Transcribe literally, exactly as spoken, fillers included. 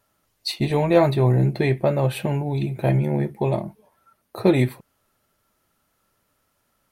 其中酿酒人队搬到圣路易，改名为布朗克利夫。